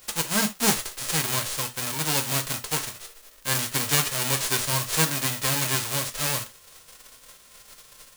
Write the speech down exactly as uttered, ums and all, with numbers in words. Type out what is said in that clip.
But I'm forced to say to myself in the middle of my contortions, and you can judge how much this uncertainty damages one's talent.